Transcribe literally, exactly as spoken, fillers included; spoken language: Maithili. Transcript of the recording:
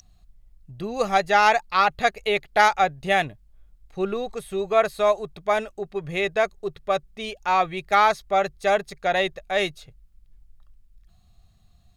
दू हजार आठक एकटा अध्ययन, फ्लूक सुगरसँ उत्पन्न उपभेदक उत्पत्ति आ विकास पर चर्च करैत अछि।